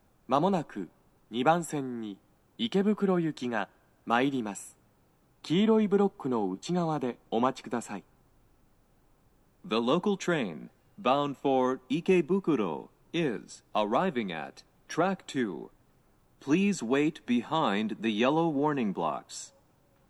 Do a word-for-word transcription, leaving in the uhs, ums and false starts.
まもなくにばん線に池袋行きが参ります。黄色いブロックの内側でお待ちください。 The local train bound for Ikebukuro is arriving at track two. Please wait behind the yellow warning blocks.